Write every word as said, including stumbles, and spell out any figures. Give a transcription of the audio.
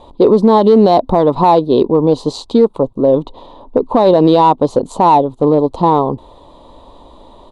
It was not in that part of Highgate where Missus Steerforth lived, but quite on the opposite side of the little town.